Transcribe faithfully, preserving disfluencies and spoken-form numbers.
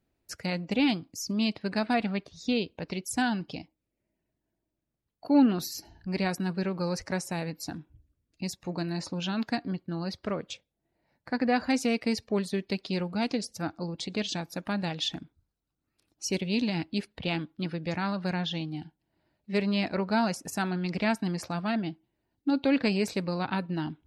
Ская дрянь смеет выговаривать ей, патрицианке. «Кунус!» — грязно выругалась красавица. Испуганная служанка метнулась прочь. Когда хозяйка использует такие ругательства, лучше держаться подальше. Сервилия и впрямь не выбирала выражения. Вернее, ругалась самыми грязными словами, но только если была одна.